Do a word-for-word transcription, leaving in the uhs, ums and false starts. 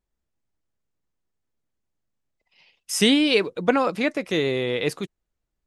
Sí, bueno, fíjate que he escuchado